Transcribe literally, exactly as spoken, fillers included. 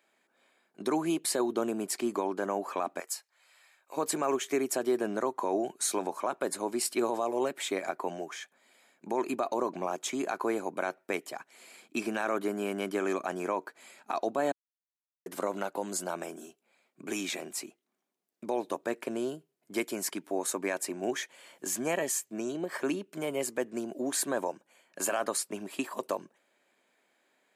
Druhý pseudonymický Goldenov chlapec. Hoci mal už štyridsaťjeden rokov, slovo chlapec ho vystihovalo lepšie ako muž. Bol iba o rok mladší ako jeho brat Peťa. Ich narodenie nedelil ani rok a obaja v rovnakom znamení. Blíženci. Bol to pekný, detinsky pôsobiaci muž s nerestným, chlípne nezbedným úsmevom, s radostným chichotom.